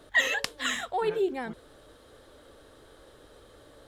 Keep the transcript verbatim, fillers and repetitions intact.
โอ้ยดีงาม